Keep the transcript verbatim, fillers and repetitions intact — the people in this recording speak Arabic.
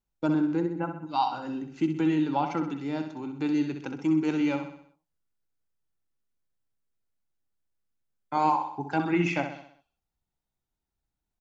كان البلي ده بع- اللي- في البلي اللي بعشر بليات والبلي اللي بتلاتين بلية. اه، وكام ريشة.